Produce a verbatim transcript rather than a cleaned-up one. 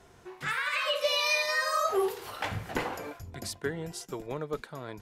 I do! Experience the one-of-a-kind